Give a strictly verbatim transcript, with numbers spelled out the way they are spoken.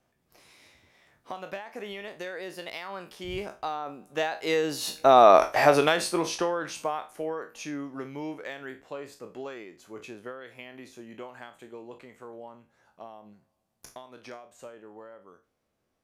On the back of the unit, there is an Allen key um, that is uh, has a nice little storage spot for it to remove and replace the blades, which is very handy, so you don't have to go looking for one um, on the job site or wherever.